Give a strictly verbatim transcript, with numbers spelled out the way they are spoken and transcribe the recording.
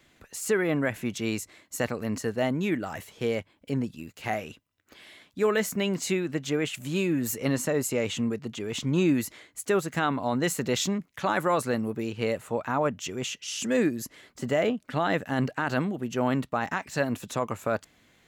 Syrian refugees settle into their new life here in the U K. You're listening to The Jewish Views in association with The Jewish News. Still to come on this edition, Clive Roslin will be here for our Jewish Schmooze. Today, Clive and Adam will be joined by actor and photographer